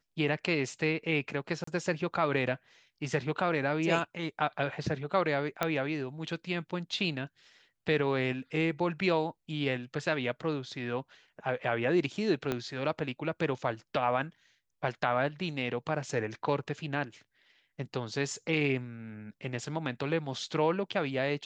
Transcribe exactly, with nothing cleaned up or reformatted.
y era que este, eh, creo que eso es de Sergio Cabrera, y Sergio Cabrera había, Sí, eh, a- a- Sergio Cabrera había había vivido mucho tiempo en China, pero él eh, volvió y él pues había producido, ha- había dirigido y producido la película, pero faltaban, faltaba el dinero para hacer el corte final. Entonces, em, en ese momento le mostró lo que había hecho